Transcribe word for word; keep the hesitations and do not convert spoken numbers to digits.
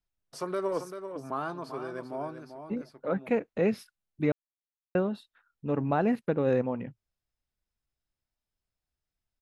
¿Son dedos humanos o de demonios? Sí, ¿O es cómo? que es, digamos, dedos normales, pero de demonio.